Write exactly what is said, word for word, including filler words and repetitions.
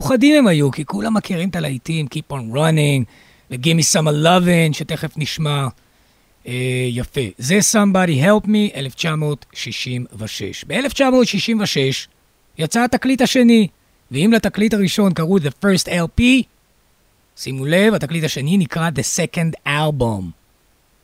פוחדים הם היו, כי כולם מכירים את הלהיטים, Keep on Running, ו-Give me some lovin', שתכף נשמע אה, יפה. זה Somebody Help Me, אלף תשע מאות שישים ושש. ב-אלף תשע מאות שישים ושש יצא התקליט השני, ואם לתקליט הראשון קראו The First L P, שימו לב, התקליט השני נקרא The Second Album.